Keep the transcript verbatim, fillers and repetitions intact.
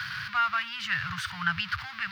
Obávají, že ruskou nabídku by